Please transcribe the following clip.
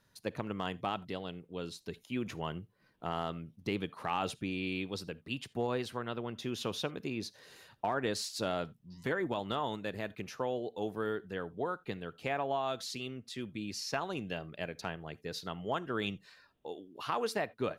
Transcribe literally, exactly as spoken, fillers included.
that come to mind. Bob Dylan was the huge one. Um, David Crosby, was it the Beach Boys were another one too? So some of these artists, uh, very well known, that had control over their work and their catalog, seemed to be selling them at a time like this. And I'm wondering, how is that good?